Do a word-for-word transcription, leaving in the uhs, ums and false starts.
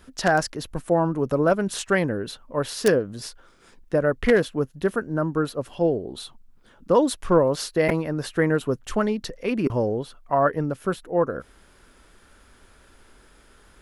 The task is performed with eleven strainers, or sieves, that are pierced with different numbers of holes. Those pearls staying in the strainers with twenty to eighty holes are in the first order.